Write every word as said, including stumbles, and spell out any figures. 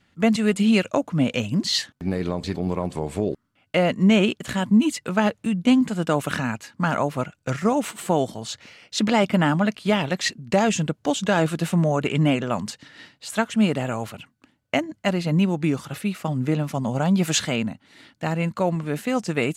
Bent u het hier ook mee eens? Nederland zit onderhand wel vol. Uh, nee, het gaat niet waar u denkt dat het over gaat, maar over roofvogels. Ze blijken namelijk jaarlijks duizenden postduiven te vermoorden in Nederland. Straks meer daarover. En er is een nieuwe biografie van Willem van Oranje verschenen. Daarin komen we veel te weten